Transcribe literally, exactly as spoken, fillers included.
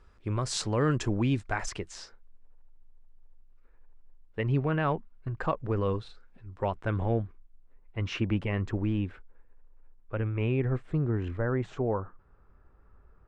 You must learn to weave baskets." Then he went out and cut willows and brought them home, and she began to weave, but it made her fingers very sore.